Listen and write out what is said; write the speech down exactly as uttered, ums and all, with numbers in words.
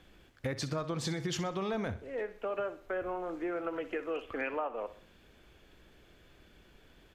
Έτσι θα τον συνηθίσουμε να τον λέμε. Ε, τώρα παίρνουν δύο, να είμαι και εδώ στην Ελλάδα.